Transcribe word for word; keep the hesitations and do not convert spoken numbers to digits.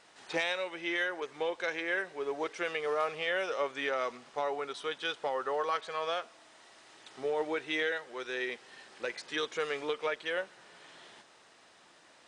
tan over here with mocha here, with the wood trimming around here of the um, power window switches, power door locks and all that. More wood here with a like steel trimming look like here.